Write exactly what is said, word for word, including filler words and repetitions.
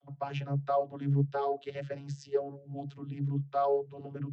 a página tal do livro tal, que referencia um outro livro tal, do número